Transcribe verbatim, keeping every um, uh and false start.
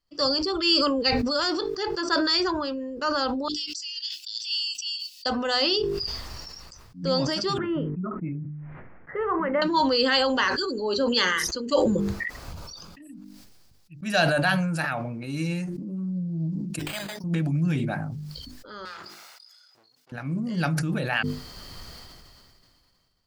Tưởng cái trước đi còn gạch vữa vứt hết ra sân đấy, xong rồi bao giờ mua thêm xe đấy thì thì tầm vào đấy. Tường xây trước đi. Thế không phải đêm hôm thì hai ông bà cứ phải ngồi trong nhà trông trộm mà. Bây giờ là đang rào bằng cái cái thép B bốn mươi vào. À. Lắm lắm thứ phải làm.